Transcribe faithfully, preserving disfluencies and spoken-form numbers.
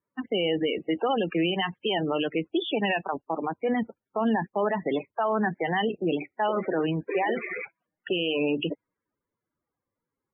De, de todo lo que viene haciendo. Lo que sí genera transformaciones son las obras del Estado Nacional y el Estado Provincial que, que